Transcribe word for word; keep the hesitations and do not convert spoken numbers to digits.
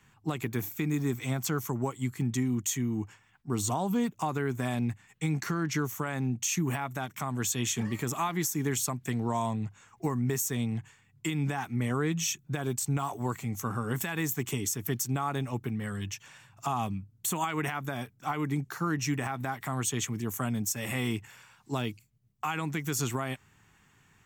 like a definitive answer for what you can do to resolve it other than encourage your friend to have that conversation, because obviously there's something wrong or missing in that marriage, that it's not working for her, if that is the case, if it's not an open marriage. Um, so I would have that, I would encourage you to have that conversation with your friend and say, hey, like, I don't think this is right.